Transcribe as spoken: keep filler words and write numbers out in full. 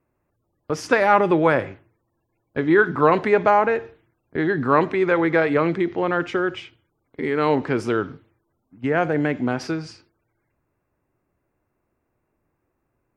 Let's stay out of the way. If you're grumpy about it, if you're grumpy that we got young people in our church, you know, because they're, yeah, they make messes.